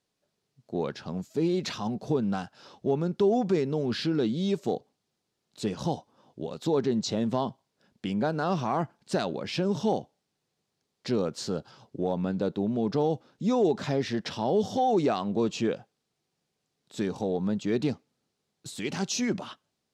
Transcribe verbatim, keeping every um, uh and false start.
过程非常困难，我们都被弄湿了衣服。最后我坐正前方，饼干男孩在我身后。这次我们的独木舟又开始朝后仰过去。最后我们决定随他去吧，